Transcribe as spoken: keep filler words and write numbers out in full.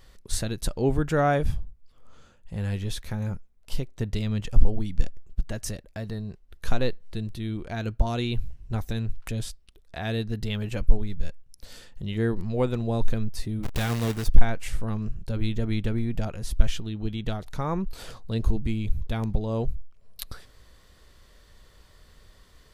set it to overdrive, and I just kind of kicked the damage up a wee bit. But that's it. I didn't cut it, didn't do add a body, nothing, just added the damage up a wee bit. And you're more than welcome to download this patch from w w w dot especially witty dot com. Link will be down below.